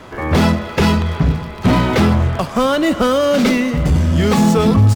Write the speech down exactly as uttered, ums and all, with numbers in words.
Honey, honey, you're so